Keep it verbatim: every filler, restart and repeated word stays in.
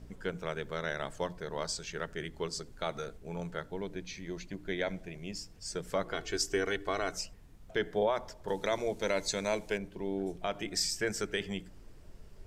că într-adevăr era foarte roasă și era pericol să cadă un om pe acolo, deci eu știu că i-am trimis să facă aceste reparații. Pe POAT, Programul Operațional pentru Asistență Tehnică